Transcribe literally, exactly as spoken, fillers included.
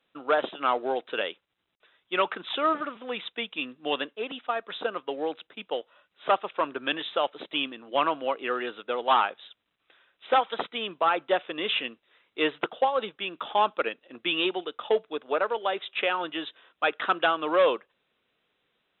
rest in our world today. You know, conservatively speaking, more than eighty-five percent of the world's people suffer from diminished self-esteem in one or more areas of their lives. Self-esteem, by definition, is the quality of being competent and being able to cope with whatever life's challenges might come down the road.